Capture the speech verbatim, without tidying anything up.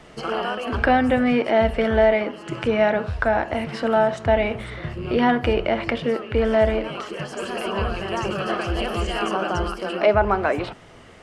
Kondomi pillerit, kierukka, ehkäisylaastari, jälkiehkäisypillerit. Ei varmaan kaikissa.